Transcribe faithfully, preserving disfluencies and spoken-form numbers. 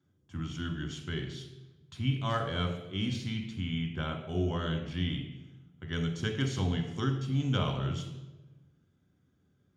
To reserve your space, T R F A C T dot org. Again, the ticket's only thirteen dollars.